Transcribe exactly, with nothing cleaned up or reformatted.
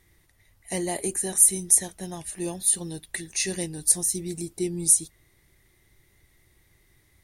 Elle a exercé une certaine influence sur notre culture et notre sensibilité musique.